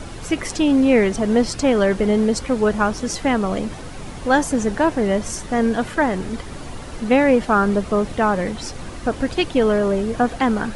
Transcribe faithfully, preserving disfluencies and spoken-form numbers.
Sixteen years had Miss Taylor been in Mister Woodhouse's family, less as a governess than a friend, very fond of both daughters, but particularly of Emma.